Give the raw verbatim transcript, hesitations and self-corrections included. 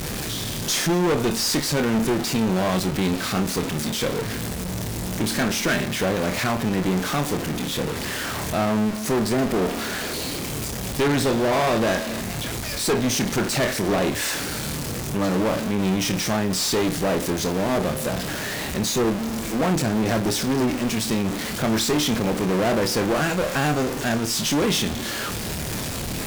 two of the six hundred thirteen laws would be in conflict with each other. It was kind of strange, right? Like, how can they be in conflict with each other? Um, for example, there is a law that said you should protect life, no matter what, meaning you should try and save life. There's a law about that. And so one time we had this really interesting conversation come up with a rabbi. Said, well, I have a, I have a, I have a situation.